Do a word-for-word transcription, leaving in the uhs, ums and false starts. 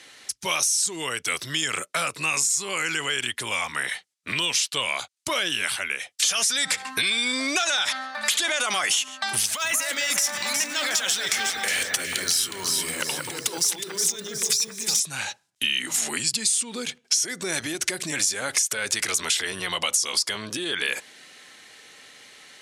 Спасу этот мир от назойливой рекламы. Ну что, поехали. Шашлык надо! К тебе домой! В Азиамикс много шашлык! Это безумие. Он готов следовать за ним повсеместно. И вы здесь, сударь? Сытный обед как нельзя кстати к размышлениям об отцовском деле.